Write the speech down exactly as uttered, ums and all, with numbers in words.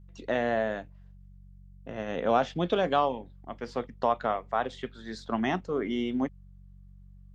É, é, eu acho muito legal uma pessoa que toca vários tipos de instrumento e muito